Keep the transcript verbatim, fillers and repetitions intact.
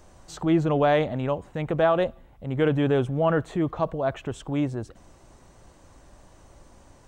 squeezing away and you don't think about it, and you got to do those one or two couple extra squeezes.